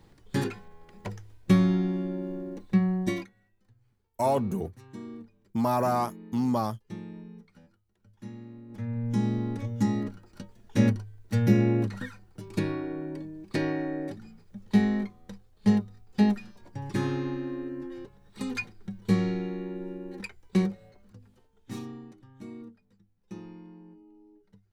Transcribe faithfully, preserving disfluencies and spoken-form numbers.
Ọdụ mara mma.